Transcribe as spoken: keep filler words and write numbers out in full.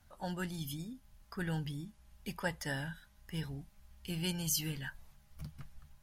en Bolivie, Colombie, Équateur, Pérou et Venezuela.